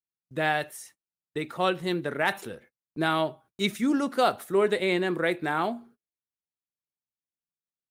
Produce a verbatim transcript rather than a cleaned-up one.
that they called him the Rattler. Now, if you look up Florida A and M right now,